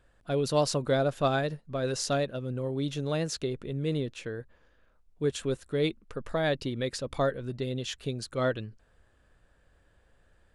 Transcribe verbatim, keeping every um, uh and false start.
I was also gratified by the sight of a Norwegian landscape in miniature, which with great propriety makes a part of the Danish king's garden.